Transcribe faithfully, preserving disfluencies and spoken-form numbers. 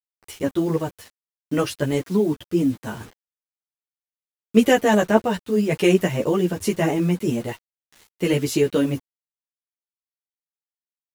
ja tulvat nostaneet luut pintaan. Mitä täällä tapahtui ja keitä he olivat, sitä emme tiedä. Televisiotoimittaja